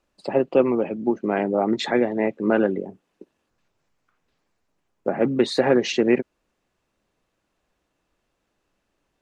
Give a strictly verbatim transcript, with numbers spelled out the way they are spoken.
الساحل الطيب ما بحبوش معايا، ما بعملش حاجة هناك، ملل يعني. بحب الساحل الشرير.